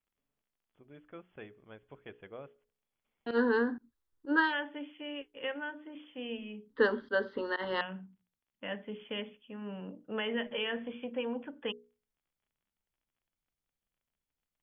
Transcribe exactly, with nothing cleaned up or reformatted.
Tudo isso que eu sei. Mas por quê? Você gosta? Aham. Não, eu assisti, eu não assisti tantos assim, na real. Eu assisti acho que um. Mas eu assisti tem muito tempo.